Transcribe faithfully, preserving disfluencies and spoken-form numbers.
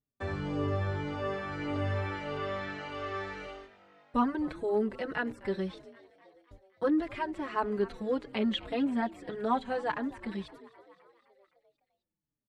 Bombendrohung im Amtsgericht. Unbekannte haben gedroht, einen Sprengsatz im Nordhäuser Amtsgericht